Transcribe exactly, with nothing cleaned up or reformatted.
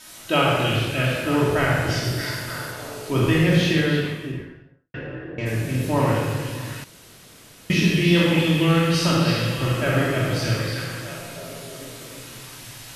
doctors at four practices. What they have shared and informative. You should be able to learn something from every episode.